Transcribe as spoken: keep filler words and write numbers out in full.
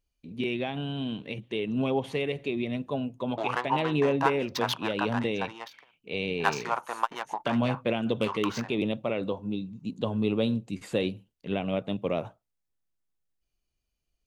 llegan este, nuevos seres que vienen con, como que están al nivel de él, pues, y ahí es donde eh, estamos esperando, pues, que dicen que viene para el dos mil, dos mil veintiséis, la nueva temporada.